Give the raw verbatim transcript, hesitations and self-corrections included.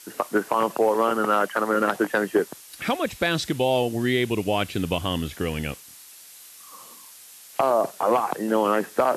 this Final Four run and uh, trying to win a national championship. How much basketball were you able to watch in the Bahamas growing up? Uh, a lot. You know, when I start,